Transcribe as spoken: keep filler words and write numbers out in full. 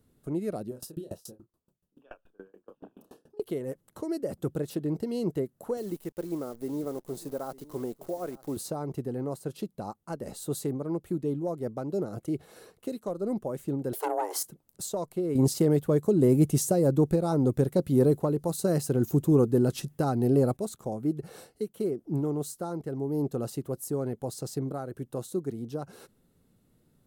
Foni di radio S B S. Michele, come detto precedentemente, quelli che prima venivano considerati come i cuori pulsanti delle nostre città, adesso sembrano più dei luoghi abbandonati che ricordano un po' i film del Far West. So che insieme ai tuoi colleghi ti stai adoperando per capire quale possa essere il futuro della città nell'era post-Covid e che, nonostante al momento la situazione possa sembrare piuttosto grigia,